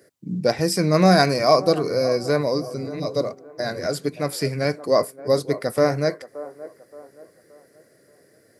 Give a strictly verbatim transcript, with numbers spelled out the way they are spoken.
بحيث ان انا يعني اقدر آه، زي ما قلت ان انا اقدر يعني اثبت نفسي هناك وأف- واثبت كفاءة هناك.